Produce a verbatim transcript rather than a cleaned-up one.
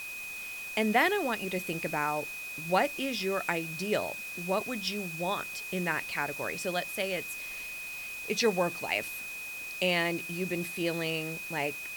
And then I want you to think about, what is your ideal? What would you want in that category? So let's say it's it's your work life, and you've been feeling like